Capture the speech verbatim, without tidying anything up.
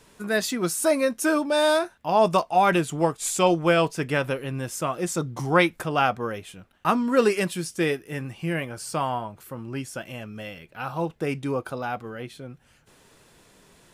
that she was singing too, man. All the artists worked so well together in this song. It's a great collaboration. I'm really interested in hearing a song from Lisa and Meg. I hope they do a collaboration.